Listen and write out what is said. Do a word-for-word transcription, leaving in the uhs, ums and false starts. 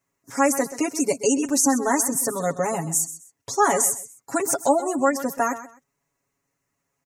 priced at fifty to eighty percent less than similar brands. Plus, Quince only works with fact